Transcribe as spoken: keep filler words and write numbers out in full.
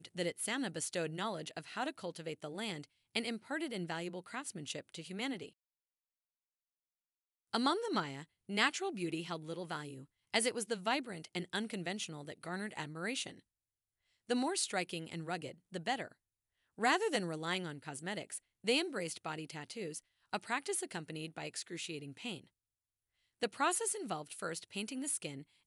that Itzana bestowed knowledge of how to cultivate the land and imparted invaluable craftsmanship to humanity. Among the Maya, natural beauty held little value, as it was the vibrant and unconventional that garnered admiration. The more striking and rugged, the better. Rather than relying on cosmetics, they embraced body tattoos, a practice accompanied by excruciating pain. The process involved first painting the skin